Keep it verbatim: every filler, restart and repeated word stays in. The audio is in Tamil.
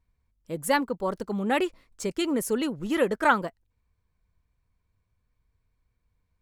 எக்ஸாம்க்கு போறதுக்கு முன்னாடி செக்கிங்னு சொல்லி உயிர எடுக்குறாங்க.